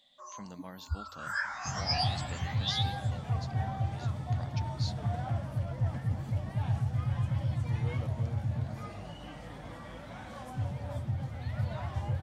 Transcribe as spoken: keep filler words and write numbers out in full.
from the Mars Volta has been invested in these projects.